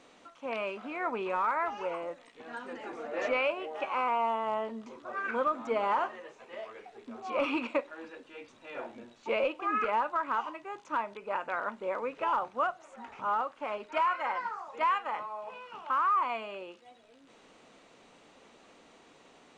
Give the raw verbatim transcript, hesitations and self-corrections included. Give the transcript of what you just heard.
Okay, here we are with Jake and little Deb. Jake, Jake and Deb are having a good time together. There we go. Whoops. Okay, Devin. Devin. Hi.